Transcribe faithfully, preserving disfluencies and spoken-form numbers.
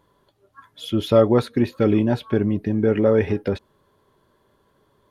Sus aguas cristalinas permiten ver la vegetación.